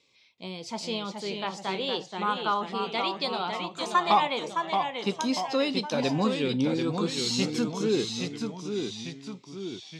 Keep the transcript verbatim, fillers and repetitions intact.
えー、写真を追加したり、えー、マーカーを引いたりっていうのは重ねられる。テキストエディターで文字を入力しつつ、しつつ、しつつ